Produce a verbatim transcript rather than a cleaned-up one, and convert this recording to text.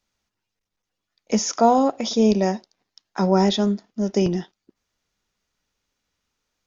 Is gá a chéile a mhaireann na daoine